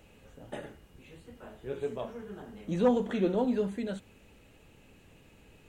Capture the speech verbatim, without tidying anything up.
Ça. Je sais pas. Je sais pas. Ils ont repris le nom, ils ont fait une association.